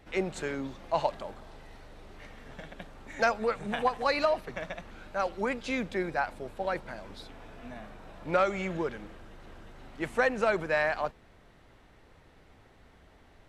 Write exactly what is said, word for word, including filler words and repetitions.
into a hot dog. Now, wh wh why are you laughing? Now, would you do that for five pounds? No. No, you wouldn't. Your friends over there are